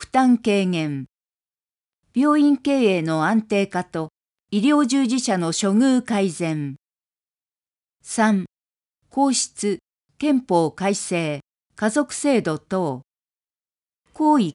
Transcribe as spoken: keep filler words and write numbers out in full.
負担軽減。病院経営の安定化と医療従事者の処遇改善。さん、皇室、憲法改正、家族制度等。皇位